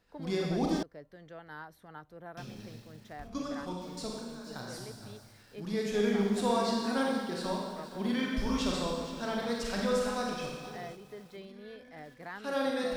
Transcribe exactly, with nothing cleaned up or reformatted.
Comunque modo... che Elton John ha suonato raramente in concerti 우리의 죄를 용서하신 하나님께서 우리를 부르셔서 하나님의 자녀 삼아주셨고 하나님의